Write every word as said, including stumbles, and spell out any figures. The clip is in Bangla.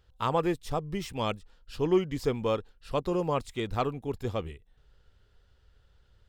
আমাদের ছাব্বিশ মার্চ, ষোলই ডিসেম্বর, সতেরো মার্চকে ধারণ করতে হবে